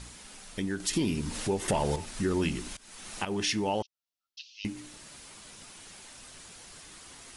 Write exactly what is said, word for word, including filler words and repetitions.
and your team will follow your lead. I wish you all